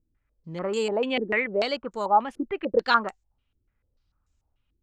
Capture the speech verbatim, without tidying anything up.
நிறைய இளைஞர்கள் வேலைக்கு போகாம சுத்திக்கிட்டு இருக்காங்க.